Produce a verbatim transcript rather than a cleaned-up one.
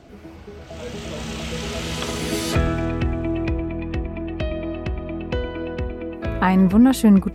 Einen wunderschönen guten